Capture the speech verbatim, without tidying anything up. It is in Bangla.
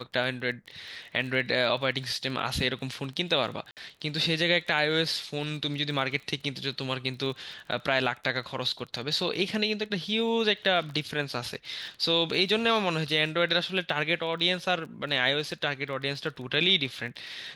একটা অ্যান্ড্রয়েড অ্যান্ড্রয়েড অপারেটিং সিস্টেম আছে এরকম ফোন কিনতে পারবা। কিন্তু সেই জায়গায় একটা আইওএস ফোন তুমি যদি মার্কেট থেকে কিনতে চাও তোমার কিন্তু প্রায় লাখ টাকা খরচ করতে হবে। সো এখানে কিন্তু একটা হিউজ একটা ডিফারেন্স আছে। সো এই জন্য আমার মনে হয় যে অ্যান্ড্রয়েডের আসলে টার্গেট অডিয়েন্স আর মানে আইওএস এর টার্গেট অডিয়েন্সটা টোটালি ডিফারেন্ট।